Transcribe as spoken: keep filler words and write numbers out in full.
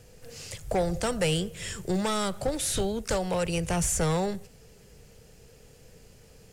com também uma consulta, uma orientação